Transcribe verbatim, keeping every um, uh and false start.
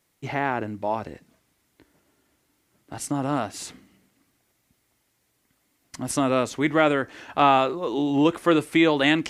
he had and bought it. That's not us. That's not us. We'd rather uh, look for the field and